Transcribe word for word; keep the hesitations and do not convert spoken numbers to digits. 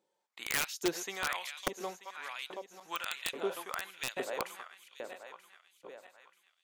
Die erste Single-Auskopplung wurde ein Ende für einen Werbespot.